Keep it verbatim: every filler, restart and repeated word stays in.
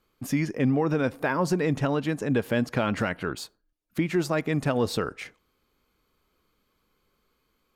and more than a thousand intelligence and defense contractors. Features like IntelliSearch,